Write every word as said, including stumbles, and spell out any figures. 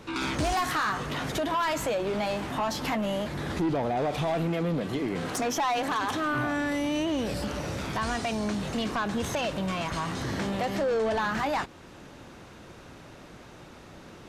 นี่แหละค่ะชุดท่อไอเสียอยู่ใน Porsche คันนี้พี่บอกแล้วว่าท่อที่นี่ไม่เหมือนที่อื่นไม่ใช่ค่ะใช่แล้วมันเป็นมีความพิเศษยังไงอะคะก็คือเวลาถ้าอยาก